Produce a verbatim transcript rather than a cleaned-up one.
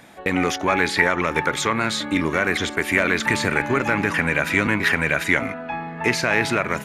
en los cuales se habla de personas y lugares especiales que se recuerdan de generación en generación. Esa es la razón